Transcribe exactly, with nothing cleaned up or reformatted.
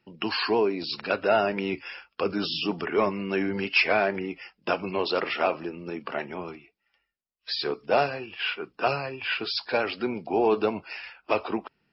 душой с годами под иззубренною мечами, давно заржавленной броней. Все дальше, дальше с каждым годом вокруг